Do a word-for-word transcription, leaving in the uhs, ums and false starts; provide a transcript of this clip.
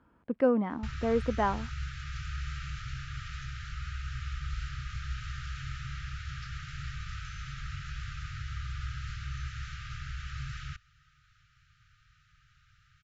But go now, there is the bell.